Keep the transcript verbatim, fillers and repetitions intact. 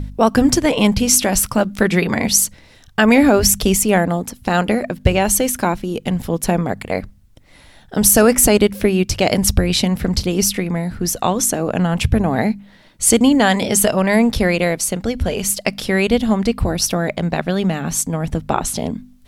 Welcome to the Anti-Stress Club for Dreamers. I'm your host, Casey Arnold, founder of Big Ass Iced Coffee and full-time marketer. I'm so excited for you to get inspiration from today's dreamer, who's also an entrepreneur. Sydney Nunn is the owner and curator of Simply Placed, a curated home decor store in Beverly, Mass, north of Boston.